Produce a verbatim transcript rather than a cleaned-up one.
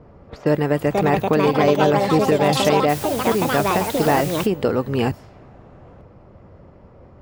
Többször nevezett már kollégáival a főzőversenyre, szerint a fesztivál két dolog miatt